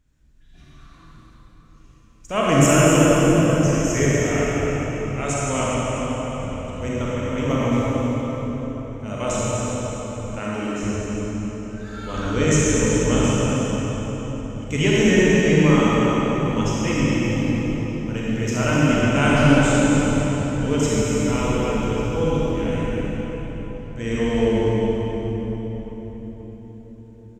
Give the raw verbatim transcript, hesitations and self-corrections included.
Estaba pensando, sincera, ascua, cuenta por ahí vamos, cada paso, dándoles. Cuando ves lo demás, quería tener un tema más técnico para empezar a ambientarnos todo el significado tanto del fondo que hay. Pero